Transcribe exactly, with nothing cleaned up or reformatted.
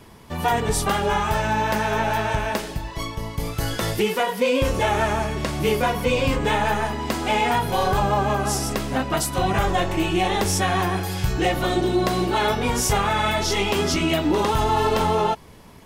vai-nos falar. Viva a vida, viva a vida, é a voz da Pastoral da Criança, levando uma mensagem de amor.